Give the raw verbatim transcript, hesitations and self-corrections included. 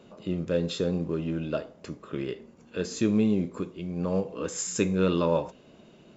invention would you like to create assuming you could ignore a single law